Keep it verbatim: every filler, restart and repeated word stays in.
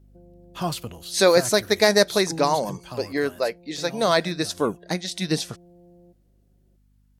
Hospitals. So factories, it's like the guy that plays Gollum, but you're like, you're just like, no, I do this for, I just do this for